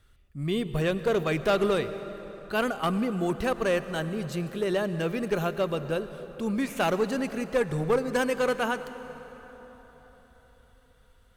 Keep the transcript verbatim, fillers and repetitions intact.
मी भयंकर वैतागलोय, कारण आम्ही मोठ्या प्रयत्नांनी जिंकलेल्या नवीन ग्राहकाबद्दल तुम्ही सार्वजनिकरित्या ढोबळ विधाने करत आहात.